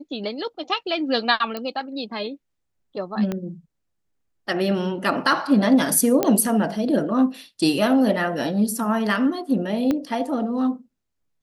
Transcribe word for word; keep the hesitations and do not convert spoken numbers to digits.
chỉ đến lúc cái khách lên giường nằm là người ta mới nhìn thấy, kiểu vậy. Ừ. Tại vì cọng tóc thì nó nhỏ xíu làm sao mà thấy được đúng không? Chỉ có người nào gọi như soi lắm ấy thì mới thấy thôi đúng không?